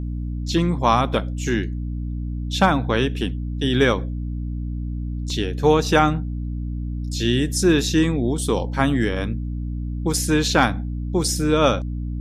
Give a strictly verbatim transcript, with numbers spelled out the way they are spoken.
精华短句忏悔品第六，解脱相，即自心无所攀缘，不思善，不思恶，